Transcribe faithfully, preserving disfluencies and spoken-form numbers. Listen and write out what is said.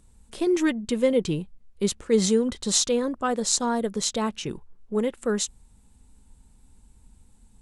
Kindred divinity is presumed to stand by the side of the statue when it first